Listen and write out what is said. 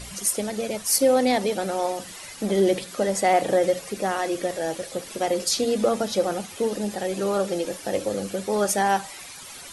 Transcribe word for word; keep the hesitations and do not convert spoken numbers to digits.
Il sistema di areazione, avevano delle piccole serre verticali per, per coltivare il cibo, facevano a turni tra di loro, quindi per fare qualunque cosa.